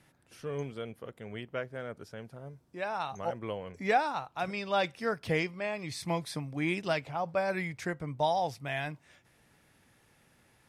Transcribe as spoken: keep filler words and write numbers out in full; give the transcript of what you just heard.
Shrooms and fucking weed back then at the same time? Yeah. Mind blowing. Oh, yeah. I mean, like, you're a caveman. You smoke some weed. Like, how bad are you tripping balls, man?